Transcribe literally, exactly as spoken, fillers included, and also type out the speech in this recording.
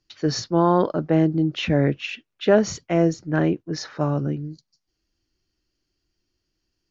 the small abandoned church just as night was falling.